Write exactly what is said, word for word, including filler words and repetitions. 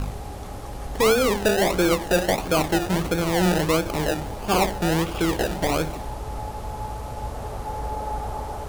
Payne said that they will step up that this considering members on the past Ministry of Health